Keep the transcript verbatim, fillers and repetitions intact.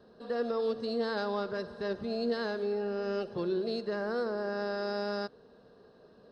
موتها وبث فيها من كل داء